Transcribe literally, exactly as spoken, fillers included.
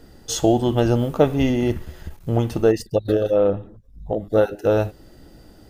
soltos, mas eu nunca vi muito da história completa.